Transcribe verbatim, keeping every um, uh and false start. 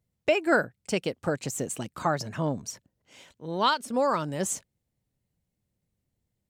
bigger ticket purchases like cars and homes. Lots more on this